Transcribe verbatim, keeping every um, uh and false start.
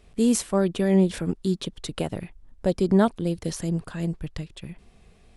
These four journeyed from Egypt together, but did not leave the same kind protector.